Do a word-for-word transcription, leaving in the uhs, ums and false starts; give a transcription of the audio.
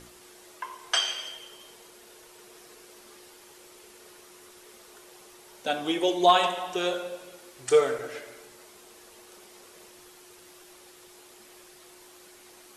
Then we will light the burner.